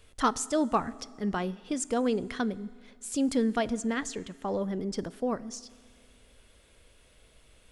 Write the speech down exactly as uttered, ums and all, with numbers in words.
Top still barked, and by his going and coming, seemed to invite his master to follow him into the forest.